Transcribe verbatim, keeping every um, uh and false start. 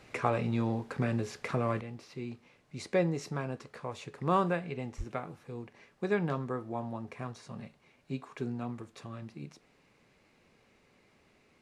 colour in your commander's colour identity. If you spend this mana to cast your commander, it enters the battlefield with a number of one one counters on it, equal to the number of times it's